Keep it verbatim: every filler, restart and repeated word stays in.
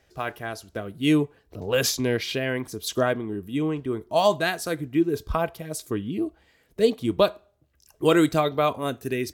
podcast without you, the listener, sharing, subscribing, reviewing, doing all that so I could do this podcast for you. Thank you. But what are we talking about on today's